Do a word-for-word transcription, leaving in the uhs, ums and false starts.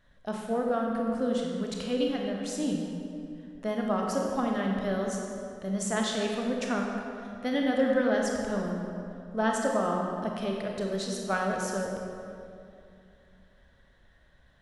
a foregone conclusion which Katy had never seen, then a box of quinine pills, then a sachet for her trunk, then another burlesque poem, last of all, a cake of delicious violet soap.